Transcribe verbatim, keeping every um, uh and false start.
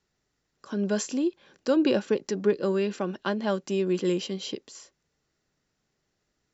conversely don't be afraid to break away from unhealthy relationships